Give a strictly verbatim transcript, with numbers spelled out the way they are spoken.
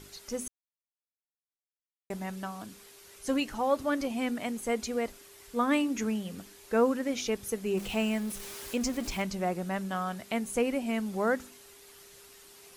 to see Agamemnon. So he called one to him and said to it, Lying dream, go to the ships of the Achaeans, into the tent of Agamemnon, and say to him word